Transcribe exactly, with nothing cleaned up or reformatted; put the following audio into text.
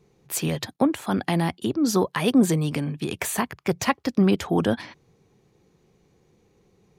erzählt und von einer ebenso eigensinnigen wie exakt getakteten Methode